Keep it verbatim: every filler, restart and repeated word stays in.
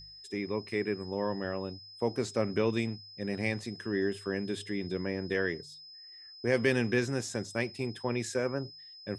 University located in Laurel, Maryland, focused on building and enhancing careers for industry in demand areas. We have been in business since nineteen twenty-seven and